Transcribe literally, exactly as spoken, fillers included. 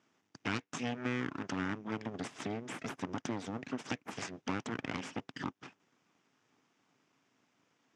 Startthema und Rahmenhandlung des Films ist der Mutter-Sohn-Konflikt zwischen Bertha Alfred ab.